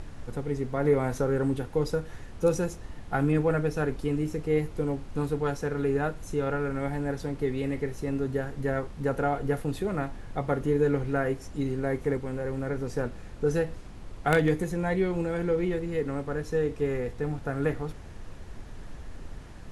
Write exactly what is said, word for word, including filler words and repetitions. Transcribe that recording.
puestos principales y van a desarrollar muchas cosas. Entonces a mí me pone a pensar, ¿quién dice que esto no, no se puede hacer realidad si ahora la nueva generación que viene creciendo ya ya ya, traba, ya funciona a partir de los likes y dislikes que le pueden dar en una red social? Entonces, a ver, yo este escenario una vez lo vi, yo dije, no me parece que estemos tan lejos.